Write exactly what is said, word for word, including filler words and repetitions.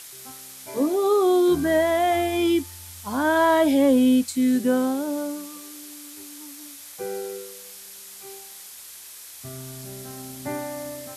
Oh, babe, I hate to go.